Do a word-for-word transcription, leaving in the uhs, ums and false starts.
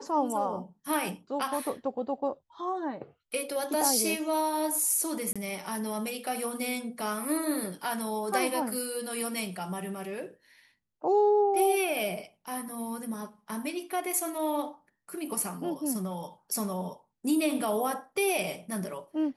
さんは、そう、はい。どこ、ど、あ、どこどこ、はい、えっと、聞きたいです。私は、そうですね、あの、アメリカよねんかん、あの、大はいはい。学のよねんかん、まるまる。おー、で、あの、でも、あアメリカでその、久美子さんも、うんうん、その、その、にねんが終わって、なんだろう、うん